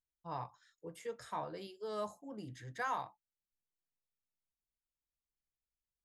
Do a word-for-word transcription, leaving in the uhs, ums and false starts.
哦，我去考了一个护理执照。